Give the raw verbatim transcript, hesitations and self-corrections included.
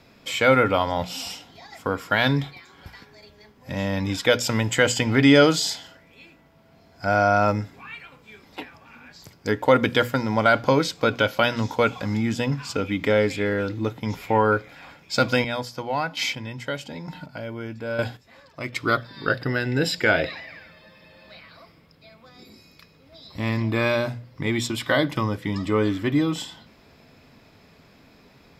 Shout-out almost for a friend. And he's got some interesting videos. Um, they're quite a bit different than what I post, but I find them quite amusing. So if you guys are looking for something else to watch and interesting, I would uh, like to rec recommend this guy. And uh, maybe subscribe to him if you enjoy these videos.